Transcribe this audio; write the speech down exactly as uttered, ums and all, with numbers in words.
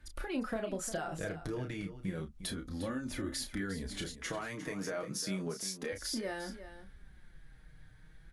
It's pretty incredible stuff. That ability, you know, to learn through experience, just trying things out and seeing what sticks. Yeah.